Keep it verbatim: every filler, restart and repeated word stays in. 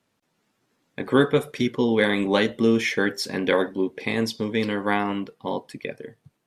A group of people wearing light blue shirts and dark blue pants moving around all together.